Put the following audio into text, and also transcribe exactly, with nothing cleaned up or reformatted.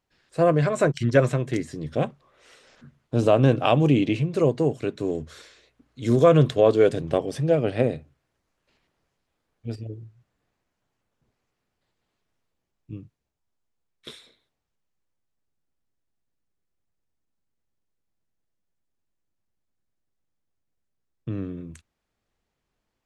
사람이 항상 긴장 상태에 있으니까. 그래서 나는 아무리 일이 힘들어도 그래도 육아는 도와줘야 된다고 생각을 해. 그래서 음, 음,